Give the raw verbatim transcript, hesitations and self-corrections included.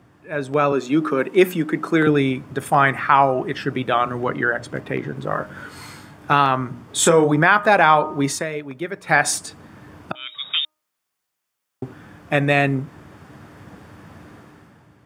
as well as you could if you could clearly define how it should be done or what your expectations are. Um, so we map that out. We say, we give a test, uh, and then